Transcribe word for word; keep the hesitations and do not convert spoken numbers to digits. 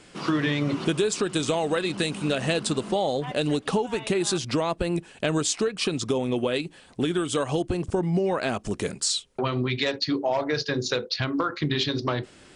Recruiting. The district is already thinking ahead to the fall, and with COVID cases dropping and restrictions going away, leaders are hoping for more applicants. When we get to August and September, conditions might